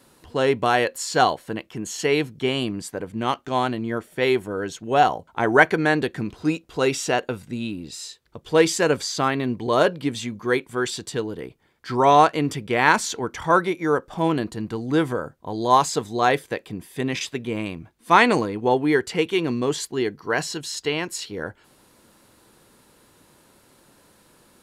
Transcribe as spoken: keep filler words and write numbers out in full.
play by itself, and it can save games that have not gone in your favor as well. I recommend a complete playset of these. A playset of Sign in Blood gives you great versatility. Draw into gas or target your opponent and deliver a loss of life that can finish the game. Finally, while we are taking a mostly aggressive stance here,